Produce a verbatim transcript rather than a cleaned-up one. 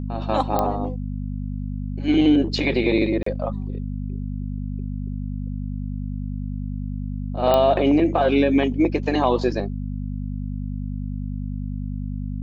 हाँ हाँ हाँ। और हम्म, ठीक है ठीक है ठीक है ठीक है, ओके। इंडियन पार्लियामेंट में कितने हाउसेज हैं?